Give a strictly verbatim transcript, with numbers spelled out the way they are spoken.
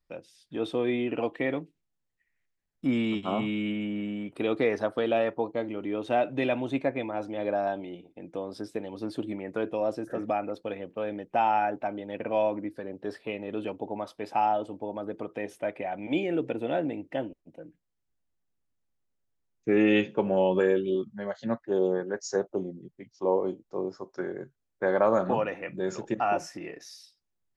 Pues, yo soy rockero Ajá. y creo que esa fue la época gloriosa de la música que más me agrada a mí. Entonces tenemos el surgimiento de todas estas Ok. bandas, por ejemplo, de metal, también el rock, diferentes géneros ya un poco más pesados, un poco más de protesta, que a mí en lo personal me encantan. Sí, como del, me imagino que Led Zeppelin y Pink Floyd y todo eso te, te agrada, Por ¿no? De ese ejemplo, tiempo. así es.